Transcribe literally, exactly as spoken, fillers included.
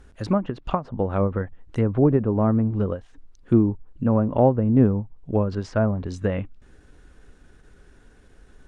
As much as possible, however, they avoided alarming Lilith, who, knowing all they knew, was as silent as they.